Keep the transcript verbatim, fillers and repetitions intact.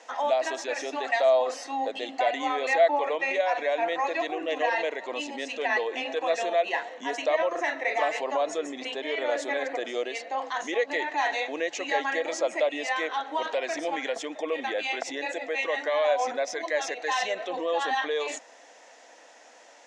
la Asociación de Estados del Caribe. O sea, Colombia realmente tiene un enorme reconocimiento en lo internacional y estamos transformando el Ministerio de Relaciones Exteriores. Mire que un hecho que hay que resaltar y es que fortalecimos Migración Colombia. El presidente Petro acaba de asignar cerca de setecientos nuevos empleos